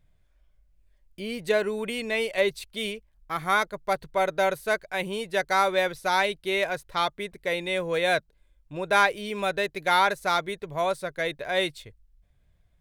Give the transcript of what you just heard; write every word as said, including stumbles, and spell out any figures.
ई जरूरी नहि अछि कि अहाँक पथप्रदर्शक अहीं जकाँ व्यवसायके स्थापित कयने होयत, मुदा ई मदतिगार साबित भऽ सकैत अछि।